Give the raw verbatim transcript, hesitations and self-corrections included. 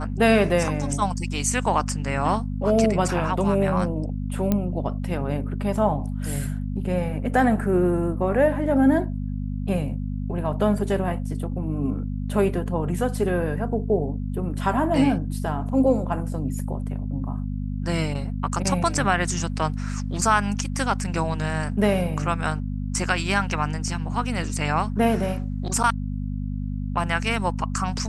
네네. 상품성 되게 있을 것 같은데요. 오, 마케팅 잘 맞아요. 하고 하면. 너무 좋은 것 같아요. 예, 그렇게 해서 네. 이게 일단은 그거를 하려면은 예, 우리가 어떤 소재로 할지 조금 저희도 더 리서치를 해보고 좀 네. 잘하면은 진짜 성공 가능성이 있을 것 같아요. 뭔가. 네. 아까 첫 번째 예, 말해주셨던 우산 키트 같은 경우는 네, 그러면 제가 이해한 게 맞는지 한번 확인해 주세요. 네네, 만약에 뭐 바- 강풍